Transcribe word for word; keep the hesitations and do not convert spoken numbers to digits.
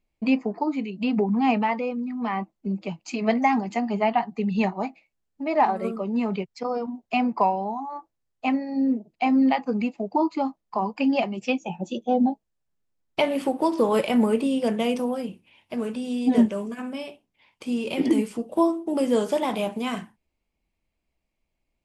Đi Phú Quốc thì định đi bốn ngày ba đêm nhưng mà ừ, kiểu chị vẫn đang ở trong cái giai đoạn tìm hiểu ấy. Không biết là ở đấy có Ừ. nhiều điểm chơi không? Em có em em đã từng đi Phú Quốc chưa? Có kinh nghiệm để chia sẻ với chị thêm không? Em đi Phú Quốc rồi, em mới đi gần đây thôi. Em mới đi Ừ. đợt đầu năm ấy. Thì em thấy Phú Quốc bây giờ rất là đẹp nha.